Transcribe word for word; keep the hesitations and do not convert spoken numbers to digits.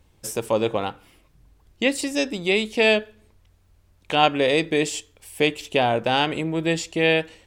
استفاده کنم. یه چیز دیگه ای که قبل عید بهش فکر کردم این بودش که